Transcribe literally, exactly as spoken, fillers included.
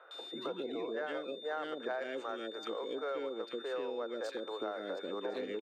Ik zie dat niet, ja, ja, ja, bedrijven maken natuurlijk ook, uh, wordt ook veel WhatsApp doorgehaald.